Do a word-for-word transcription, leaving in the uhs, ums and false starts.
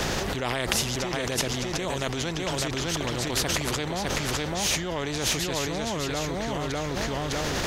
de la réactivité, de la réactivité, on a besoin de, on a besoin de, donc on s'appuie vraiment, s'appuie vraiment sur les associations. Là, en l'occurrence, là, en l'occurrence.